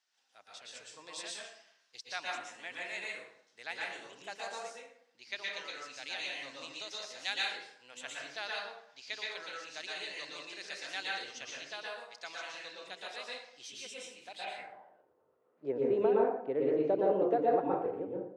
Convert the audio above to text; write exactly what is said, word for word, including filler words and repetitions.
a pesar de sus promesas, estamos en el primer de enero del año dos mil catorce, dijeron que lo licitarían en dos mil doce a finales, no se ha licitado, dijeron que lo licitarían en dos mil trece a finales, no se ha licitado, estamos en el dos mil catorce y sigue sin licitarse. Y encima quieren licitar una unidad más pequeña.